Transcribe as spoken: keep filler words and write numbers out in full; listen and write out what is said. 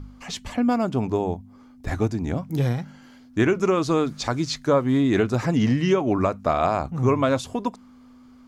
팔십팔만 원 정도 되거든요. 예. 예를 들어서 자기 집값이 예를 들어 한 일, 이억 올랐다. 그걸 음. 만약 소득